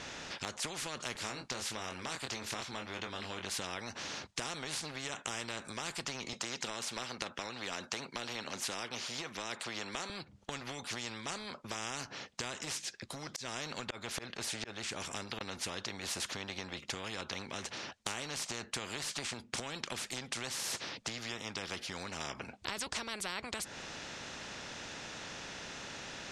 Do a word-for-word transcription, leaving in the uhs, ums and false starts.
hat sofort erkannt, das war ein Marketingfachmann, würde man heute sagen, da müssen wir eine Marketingidee draus machen, da bauen wir ein Denkmal hin und sagen, hier war Queen Mum und wo Queen Mum war, da ist gut sein und da gefällt es sicherlich auch anderen und seitdem ist das Königin Victoria Denkmal eines der touristischen Point of Interests, die wir in der Region haben. Also kann man sagen, dass